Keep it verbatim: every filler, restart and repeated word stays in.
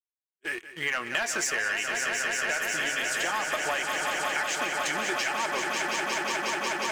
you know, necessary. That's the unit's job, but like, actually do the job of